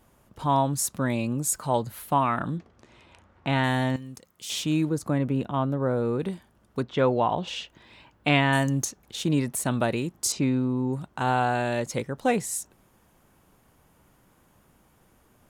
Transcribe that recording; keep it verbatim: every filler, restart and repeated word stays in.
Palm Springs called Farm. And she was going to be on the road with Joe Walsh. And she needed somebody to uh, take her place.